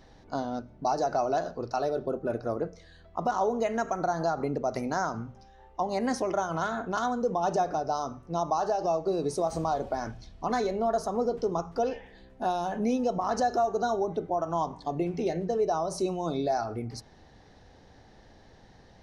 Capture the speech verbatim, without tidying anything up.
பாஜகவில் ஒரு தலைவர் பொறுப்பில் இருக்கிறவர். அப்போ அவங்க என்ன பண்ணுறாங்க அப்படின்ட்டு பார்த்தீங்கன்னா, அவங்க என்ன சொல்கிறாங்கன்னா, நான் வந்து பாஜக தான், நான் பாஜகவுக்கு விசுவாசமாக இருப்பேன், ஆனால் என்னோடய சமூகத்து மக்கள் நீங்கள் பாஜகவுக்கு தான் ஓட்டு போடணும் அப்படின்ட்டு எந்தவித அவசியமும் இல்லை அப்படின்ட்டு